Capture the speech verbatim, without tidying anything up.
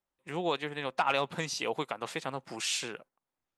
如果就是那种大量喷血，我会感到非常的不适。